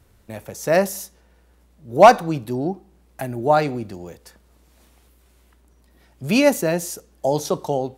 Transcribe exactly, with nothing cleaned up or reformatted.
F S S, what we do, and why we do it. V S S, also called